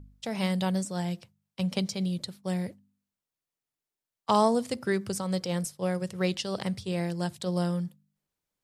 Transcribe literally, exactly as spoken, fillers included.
her hand on his leg, and continued to flirt. All of the group was on the dance floor with Rachel and Pierre left alone.